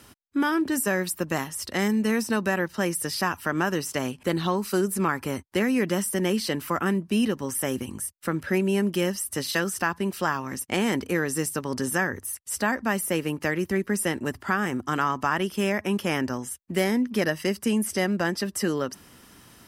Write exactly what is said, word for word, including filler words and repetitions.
Mom deserves the best, and there's no better place to shop for Mother's Day than Whole Foods Market. They're your destination for unbeatable savings, from premium gifts to show-stopping flowers and irresistible desserts. Start by saving thirty-three percent with Prime on all body care and candles. Then get a fifteen-stem bunch of tulips